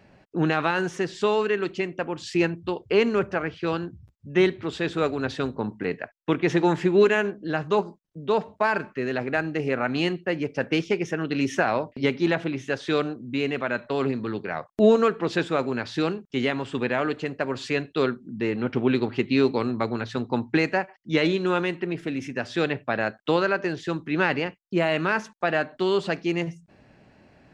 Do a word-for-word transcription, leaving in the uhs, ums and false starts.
un avance sobre el ochenta por ciento en nuestra región del proceso de vacunación completa, porque se configuran las dos, dos partes de las grandes herramientas y estrategias que se han utilizado, y aquí la felicitación viene para todos los involucrados. Uno, el proceso de vacunación, que ya hemos superado el ochenta por ciento de nuestro público objetivo con vacunación completa, y ahí nuevamente mis felicitaciones para toda la atención primaria y además para todos a quienes